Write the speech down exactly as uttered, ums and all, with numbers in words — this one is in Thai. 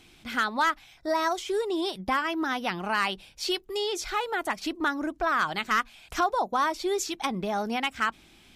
ถามว่าแล้วชื่อนี้ได้มาอย่างไรชิปนี้ใช่มาจากชิปมังหรือเปล่านะคะเขาบอกว่าชื่อชิปแอนด์เดลเนี่ยนะคะ